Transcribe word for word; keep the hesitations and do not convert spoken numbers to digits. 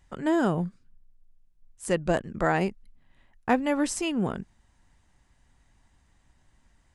"No," said Button-Bright. "I've never seen one."